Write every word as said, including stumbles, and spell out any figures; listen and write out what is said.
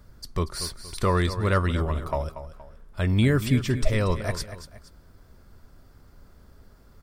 books, stories, whatever you want to call it. A near future tale of X